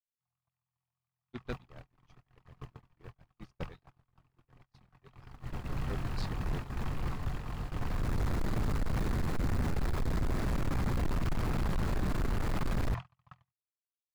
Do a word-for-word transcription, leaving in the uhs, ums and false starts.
Tuttavia, dice che la categoria artista dell'anno e dell'azione dell'anno non sia